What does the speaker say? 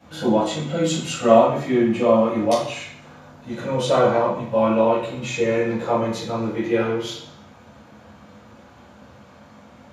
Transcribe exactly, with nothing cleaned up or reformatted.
for watching. Please subscribe if you enjoy what you watch. You can also help me by liking, sharing and commenting on the videos.